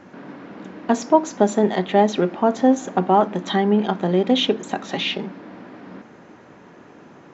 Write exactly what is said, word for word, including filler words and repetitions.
a spokesperson addressed reporters about the timing of the leadership succession